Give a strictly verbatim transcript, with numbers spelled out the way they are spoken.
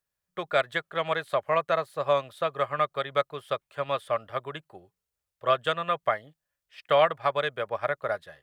Two କାର୍ଯ୍ୟକ୍ରମରେ ସଫଳତାର ସହ ଅଂଶଗ୍ରହଣ କରିବାକୁ ସକ୍ଷମ ଷଣ୍ଢଗୁଡ଼ିକୁ ପ୍ରଜନନ ପାଇଁ ଷ୍ଟଡ୍ ଭାବରେ ବ୍ୟବହାର କରାଯାଏ ।